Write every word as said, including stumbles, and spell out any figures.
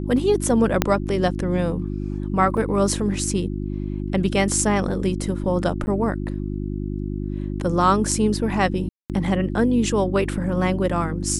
When he had somewhat abruptly left the room, Margaret rose from her seat and began silently to fold up her work. The long seams were heavy and had an unusual weight for her languid arms.